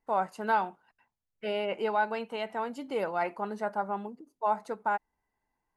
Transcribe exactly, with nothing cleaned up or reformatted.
Forte, não. É, eu aguentei até onde deu. Aí, quando já estava muito forte, eu parei.